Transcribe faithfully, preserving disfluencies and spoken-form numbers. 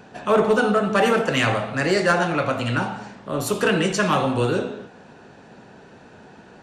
அவர் புதனுடன் பரிவர்த்தனை ஆவார். நிறைய ஜாதகங்களை பார்த்தீங்கன்னா சுக்கிரன் நீச்சமாகும் போது